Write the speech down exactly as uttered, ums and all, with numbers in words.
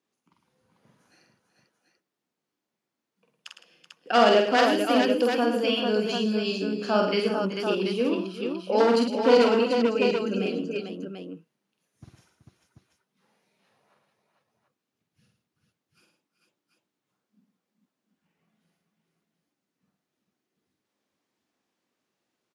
Olha, quase sempre eu tô fazendo de calabresa com queijo ou de pepperoni também.